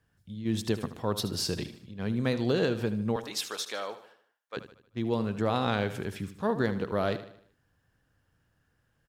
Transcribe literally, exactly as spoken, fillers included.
use different parts of the city. You know, you may live in Northeast Frisco, but be willing to drive, if you've programmed it right,